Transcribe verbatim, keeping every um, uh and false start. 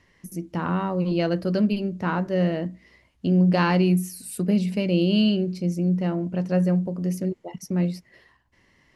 e tal, e ela é toda ambientada em lugares super diferentes, então, para trazer um pouco desse universo mais